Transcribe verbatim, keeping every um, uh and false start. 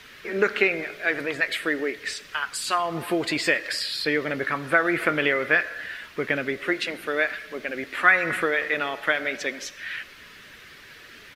looking over these next three weeks at Psalm forty-six. So you're going to become very familiar with it. We're going to be preaching through it. We're going to be praying through it in our prayer meetings.